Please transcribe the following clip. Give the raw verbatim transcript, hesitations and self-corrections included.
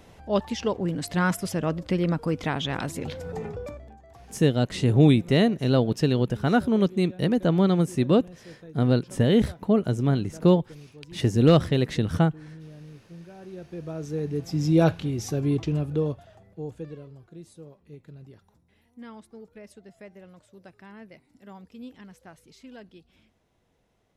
otišlo u inostranstvo sa roditeljima koji traže azil. זה רק שהוא ייתן, אלא הוא רוצה לראות איך אנחנו נותנים, באמת המון המון סיבות, אבל צריך כל הזמן לזכור שזה לא החלק שלך. Na osnovu presude Federalnog suda Kanade, Romkinji Anastasiji Šilagi